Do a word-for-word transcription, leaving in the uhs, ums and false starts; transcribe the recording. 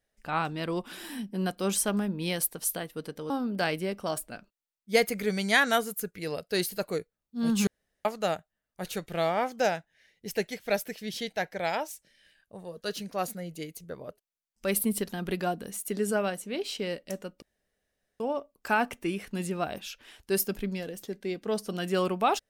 камеру, на то же самое место встать, вот это вот. Да, идея классная. Я тебе говорю, меня она зацепила. То есть ты такой, а mm-hmm. чё, правда? А чё, правда? Из таких простых вещей так раз. Вот, очень классная идея тебе, вот. Пояснительная бригада. Стилизовать вещи — это то, как ты их надеваешь. То есть, например, если ты просто надел рубашку,